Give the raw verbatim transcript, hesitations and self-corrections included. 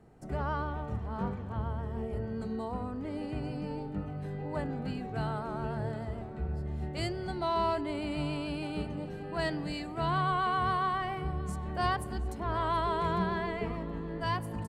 Sky in the morning when we rise, in the morning when we rise, that's the time, that's the